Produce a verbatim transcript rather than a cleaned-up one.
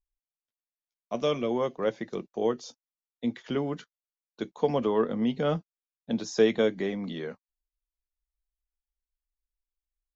Other lower graphical ports include the Commodore Amiga and the Sega Game Gear.